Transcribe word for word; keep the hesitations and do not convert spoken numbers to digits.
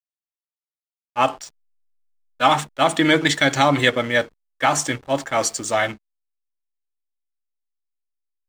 hat, darf, darf die Möglichkeit haben, hier bei mir Gast im Podcast zu sein.